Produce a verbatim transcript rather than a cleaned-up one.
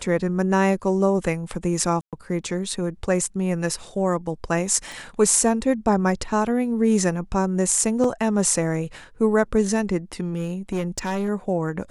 hatred and maniacal loathing for these awful creatures who had placed me in this horrible place was centered by my tottering reason upon this single emissary who represented to me the entire horde